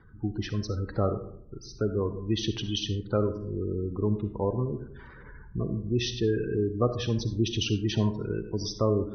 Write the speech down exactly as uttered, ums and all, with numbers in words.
pół tysiąca hektarów. Z tego dwieście trzydzieści hektarów gruntów ornych, no i dwa tysiące dwieście sześćdziesiąt pozostałych